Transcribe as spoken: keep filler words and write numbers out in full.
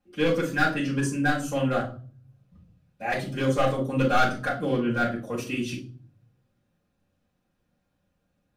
playoff ve final tecrübesinden sonra belki playoff'larda o konuda daha dikkatli olabilirler, bir koç değişik